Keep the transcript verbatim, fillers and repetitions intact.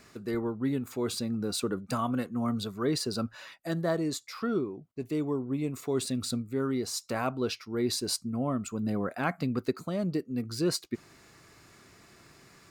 They were reinforcing the sort of dominant norms of racism. And that is true, that they were reinforcing some very established racist norms when they were acting, but the Klan didn't exist.